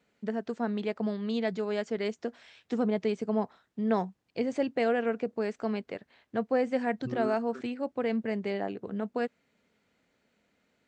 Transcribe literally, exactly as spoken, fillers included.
das a tu familia como, mira, yo voy a hacer esto, tu familia te dice como, no, ese es el peor error que puedes cometer. No puedes dejar tu Mm, trabajo fijo por emprender algo, no puedes